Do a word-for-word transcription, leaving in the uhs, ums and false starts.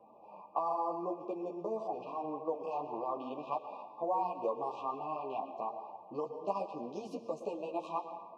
ลงเป็นเมมเบอร์ของทางโรงแรมของเราดีไหมครับเพราะว่าเดี๋ยวมาคราวหน้าเนี่ยจะลดได้ถึง ยี่สิบเปอร์เซ็นต์ เลยนะครับ